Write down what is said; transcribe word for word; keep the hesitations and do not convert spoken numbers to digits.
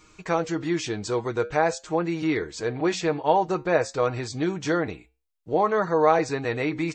contributions over the past twenty years and wish him all the best on his new journey. Warner Horizon and A B